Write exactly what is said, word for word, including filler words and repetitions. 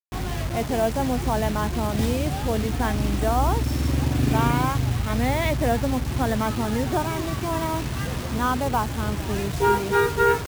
اعتراض مسالمت آمیز، پلیس هم اینجاست و همه اعتراض مسالمت آمیز دارن میکنن، نه به وطن فروشی.